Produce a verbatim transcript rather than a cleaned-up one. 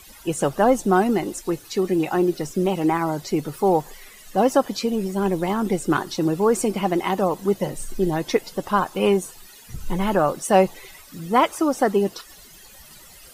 yourself. Those moments with children you only just met an hour or two before, those opportunities aren't around as much, and we've always seemed to have an adult with us. You know, a trip to the park, there's an adult. So that's also the